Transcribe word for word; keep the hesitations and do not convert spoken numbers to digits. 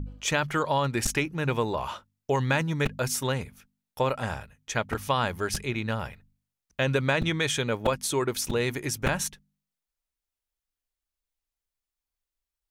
Chapter on the Statement of Allah, or Manumit a Slave. Quran, chapter five, verse eighty-nine. And the manumission of what sort of slave is best?